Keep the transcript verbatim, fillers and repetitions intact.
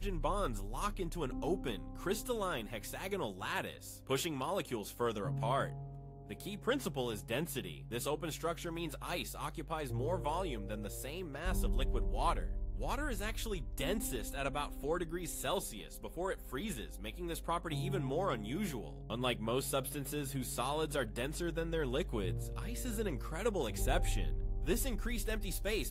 bonds lock into an open, crystalline hexagonal lattice, pushing molecules further apart. The key principle is density. This open structure means ice occupies more volume than the same mass of liquid water. Water is actually densest at about four degrees Celsius before it freezes, making this property even more unusual. Unlike most substances whose solids are denser than their liquids, ice is an incredible exception. This increased empty space